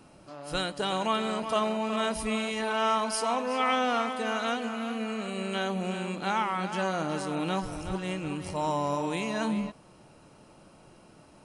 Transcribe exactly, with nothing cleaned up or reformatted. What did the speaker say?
فترى القوم فيها صرعى كأنهم أعجاز نخل خاوية